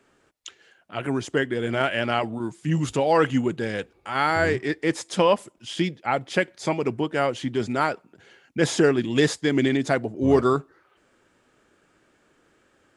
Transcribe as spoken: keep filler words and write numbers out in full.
I can respect that, and I and I refuse to argue with that. I it, it's tough. She I checked some of the book out. She does not necessarily list them in any type of order.